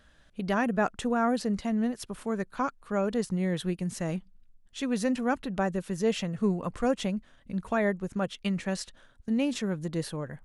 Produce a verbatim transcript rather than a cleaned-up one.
He died about two hours and ten minutes before the cock crowed, as near as we can say." She was interrupted by the physician, who, approaching, inquired with much interest the nature of the disorder.